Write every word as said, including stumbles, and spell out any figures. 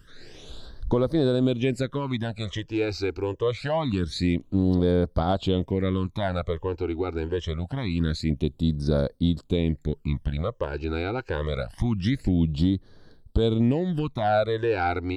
Con la fine dell'emergenza Covid anche il C T S è pronto a sciogliersi, eh, pace ancora lontana per quanto riguarda invece l'Ucraina, sintetizza Il Tempo in prima pagina, e alla Camera fuggi fuggi per non votare le armi